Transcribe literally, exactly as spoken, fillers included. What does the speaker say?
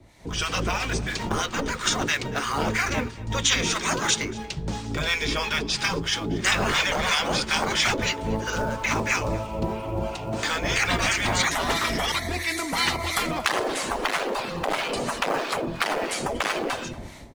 شده دانستیم. البته کشودیم. حال کردیم. تو چه شبه داشتی؟ در این نشانده چطور کشود؟ نه اینه بیام چطور کشود؟ بیا بیا. کنی نبید چطور کشود؟